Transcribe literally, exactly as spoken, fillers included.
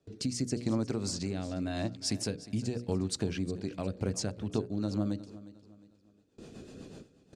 tisíce kilometrov vzdialené, síce ide o ľudské životy, ale predsa tuto u nás máme